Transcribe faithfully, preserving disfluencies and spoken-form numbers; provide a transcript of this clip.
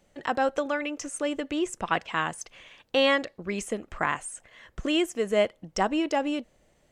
about the Learning to Slay the Beast podcast and recent press. Please visit w w w